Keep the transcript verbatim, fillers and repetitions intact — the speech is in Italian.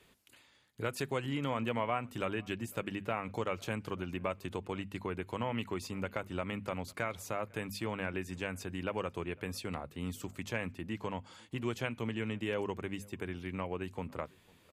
Grazie Quaglino, andiamo avanti. La legge di stabilità ancora al centro del dibattito politico ed economico. I sindacati lamentano scarsa attenzione alle esigenze di lavoratori e pensionati. Insufficienti, dicono, i duecento milioni di euro previsti per il rinnovo dei contratti.